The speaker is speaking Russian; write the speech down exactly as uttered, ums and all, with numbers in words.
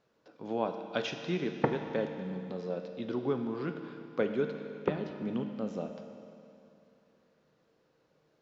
Вот. А четыре пойдет пять минут назад. И другой мужик пойдет пять минут назад.